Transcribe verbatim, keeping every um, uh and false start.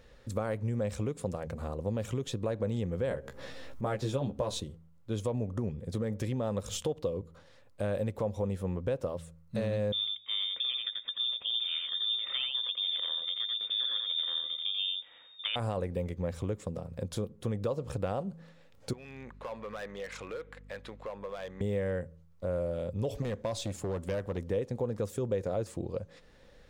waar ik nu mijn geluk vandaan kan halen. Want mijn geluk zit blijkbaar niet in mijn werk. Maar het is wel mijn passie. Dus wat moet ik doen? En toen ben ik drie maanden gestopt ook. Uh, en ik kwam gewoon niet van mijn bed af. Mm. En... daar haal ik denk ik mijn geluk vandaan. En to- toen ik dat heb gedaan, toen kwam bij mij meer geluk. En toen kwam bij mij meer, uh, nog meer passie voor het werk wat ik deed. En kon ik dat veel beter uitvoeren.